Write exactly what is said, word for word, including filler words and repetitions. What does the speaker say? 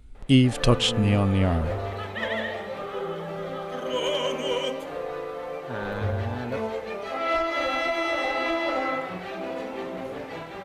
Eve touched me on the arm.